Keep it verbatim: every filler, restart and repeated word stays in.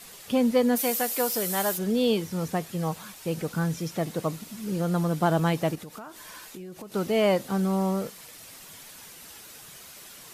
健全な政策競争にならずに、そのさっきの選挙監視したりとか、いろんなものばらまいたりとかいうことで、あの